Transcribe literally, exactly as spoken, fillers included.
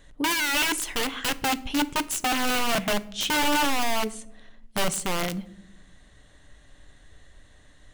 We raise her happy painted smile and her cheery eyes, I said.